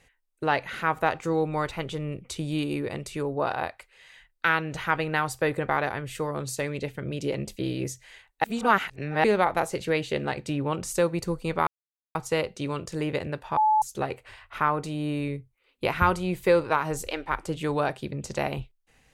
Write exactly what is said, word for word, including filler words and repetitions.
like have that draw more attention to you and to your work. And having now spoken about it, I'm sure, on so many different media interviews, if you know how you feel about that situation, like, do you want to still be talking about it? Do you want to leave it in the past? Like, how do you, yeah, how do you feel that that has impacted your work even today?